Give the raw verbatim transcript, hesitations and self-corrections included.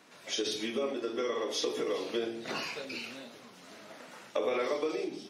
שסביבה מדבר הרב סופר הרבה, אבל הרבנים